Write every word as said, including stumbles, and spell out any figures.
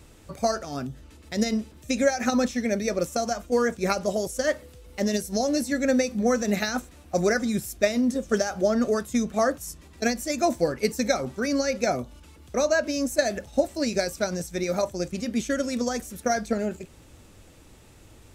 part on, and then figure out how much you're going to be able to sell that for if you have the whole set. And then as long as you're going to make more than half of whatever you spend for that one or two parts, then I'd say go for it. It's a go. Green light, go. But all that being said, hopefully you guys found this video helpful. If you did, be sure to leave a like, subscribe, turn on notifications.